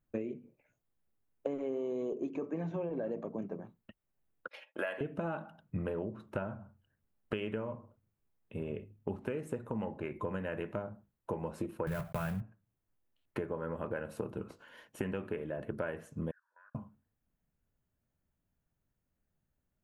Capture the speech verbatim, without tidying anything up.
Ok. Eh, ¿y qué opinas sobre la arepa? Cuéntame. La arepa me gusta, pero eh, ustedes es como que comen arepa como si fuera pan que comemos acá nosotros. Siento que la arepa es mejor